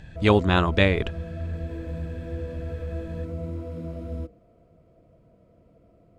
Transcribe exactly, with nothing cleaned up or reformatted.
The old man obeyed.